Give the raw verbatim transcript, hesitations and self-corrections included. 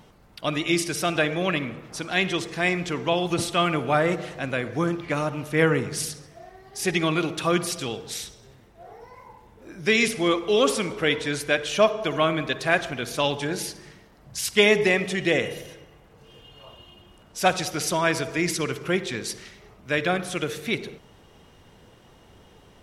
On the Easter Sunday morning, some angels came to roll the stone away, and they weren't garden fairies, sitting on little toadstools. These were awesome creatures that shocked the Roman detachment of soldiers, scared them to death. Such is the size of these sort of creatures. They don't sort of fit